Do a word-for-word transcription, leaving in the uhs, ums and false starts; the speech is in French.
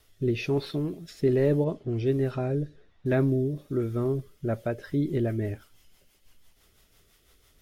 Les chansons célèbrent en général l'amour, le vin, la patrie et la mer.